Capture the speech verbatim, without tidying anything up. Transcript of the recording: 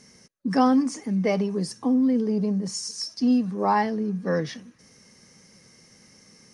guns and that he was only leaving the Steve Riley version.